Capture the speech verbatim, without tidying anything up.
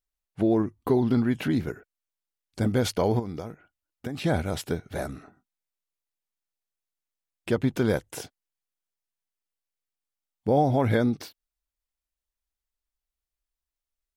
Vår golden retriever. Den bästa av hundar. Den käraste vän. Kapitel ett. Vad har hänt?